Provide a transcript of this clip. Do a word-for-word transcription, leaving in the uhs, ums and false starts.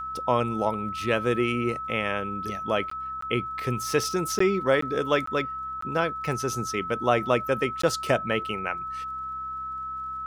on longevity and yeah. like a consistency, right? Like like not consistency, but like like that they just kept making them.